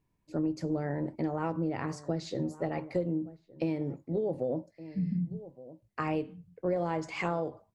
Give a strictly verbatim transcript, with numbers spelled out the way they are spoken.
for me to learn and allowed me to ask questions that I couldn't in Louisville. I realized how